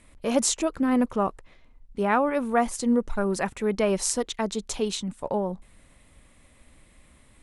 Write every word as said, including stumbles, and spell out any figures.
It had struck nine o'clock, the hour of rest and repose after a day of such agitation for all.